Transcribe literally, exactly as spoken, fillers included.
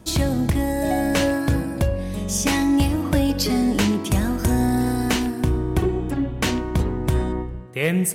首歌想念汇成一条河。点